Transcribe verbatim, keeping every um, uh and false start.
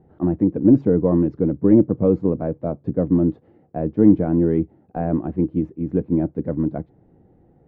And I think that Minister O'Gorman is going to bring a proposal about that to government uh, during January. Um, I think he's, he's looking at the government act.